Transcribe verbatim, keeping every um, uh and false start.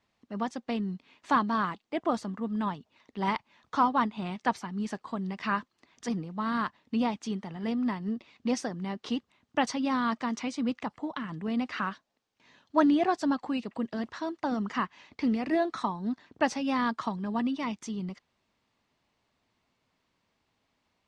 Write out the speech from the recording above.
ไม่ว่าจะเป็นฝ่าบาทได้โปรดสำรวมหน่อยและขอหวานแหจับสามีสักคนนะคะจะเห็นได้ว่านิยายจีนแต่ละเล่มนั้นได้เสริมแนวคิดปรัชญาการใช้ชีวิตกับผู้อ่านด้วยนะคะวันนี้เราจะมาคุยกับคุณเอิร์ธเพิ่มเติมค่ะถึงในเรื่องของปรัชญาของนวนิยายจีนนะคะ